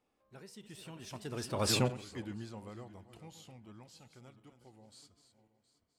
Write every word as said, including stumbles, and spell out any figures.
La restitution du chantier de restauration et de mise en valeur d'un tronçon de l'ancien canal de Provence.